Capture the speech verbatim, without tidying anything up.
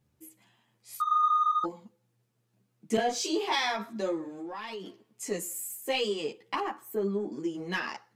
So, does she have the right to say it? Absolutely not.